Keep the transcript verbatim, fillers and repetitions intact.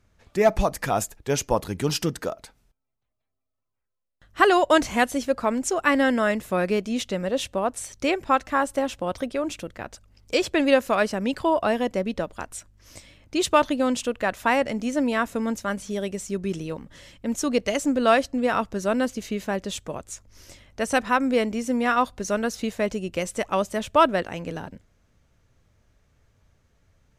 Der Podcast der Sportregion Stuttgart. Hallo und herzlich willkommen zu einer neuen Folge Die Stimme des Sports, dem Podcast der Sportregion Stuttgart. Ich bin wieder für euch am Mikro, eure Debbie Dobratz. Die Sportregion Stuttgart feiert in diesem Jahr fünfundzwanzigjähriges Jubiläum. Im Zuge dessen beleuchten wir auch besonders die Vielfalt des Sports. Deshalb haben wir in diesem Jahr auch besonders vielfältige Gäste aus der Sportwelt eingeladen.